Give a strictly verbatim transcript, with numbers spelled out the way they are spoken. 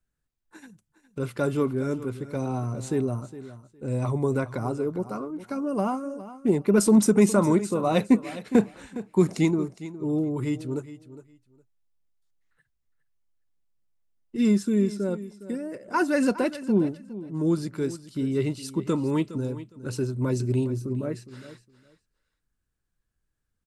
Pra ficar jogando, pra ficar, sei lá, é, arrumando a casa. Eu botava e ficava lá, enfim, porque mas como você pensa muito, só vai curtindo o ritmo, né? Isso, isso, é. Porque, às vezes até, tipo, músicas que a gente escuta muito, né? Essas mais gringas e tudo mais.